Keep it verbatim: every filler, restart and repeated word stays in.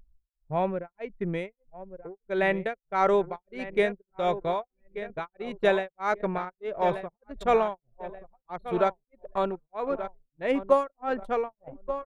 हम राति में ऑकलैंडक कारोबारी केंद्र दऽ कऽ गाड़ी चलयबाक मादे असहज छलहुँ आ सुरक्षित अनुभव नहि कऽ रहल छलहुँ।